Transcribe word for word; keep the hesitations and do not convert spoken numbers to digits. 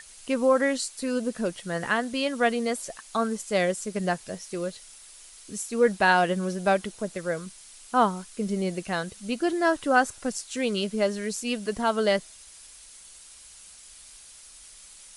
Give orders to the coachman, and be in readiness on the stairs to conduct us to it." The steward bowed and was about to quit the room. "Ah," continued the Count, "be good enough to ask Pastrini if he has received the tavolette